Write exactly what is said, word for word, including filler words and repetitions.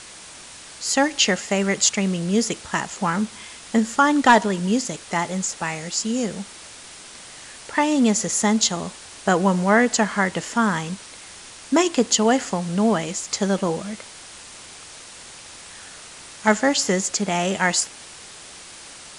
Search your favorite streaming music platform and find godly music that inspires you. Praying is essential, but when words are hard to find, make a joyful noise to the Lord. Our verses today are